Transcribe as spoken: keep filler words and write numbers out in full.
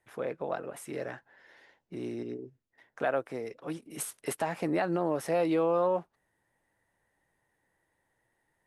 fuego o algo así era. Y claro que, oye, es- está genial, ¿no? O sea, yo